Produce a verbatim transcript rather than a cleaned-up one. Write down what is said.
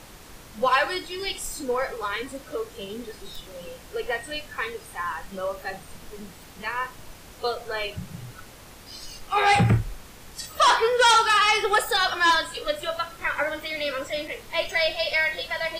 Why would you, like, snort lines of cocaine just straight? Like, that's, like, kind of sad. No offense to that. But, like... Alright! Let's fucking go, guys! What's up? I'm out. Let's do, let's do a fucking count. Everyone say your name. I'm saying your name. Hey, Trey. Hey, Aaron. Hey, Feather. Hey,